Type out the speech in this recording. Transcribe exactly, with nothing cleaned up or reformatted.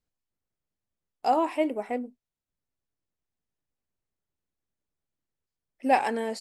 اه، حلو حلو. لا انا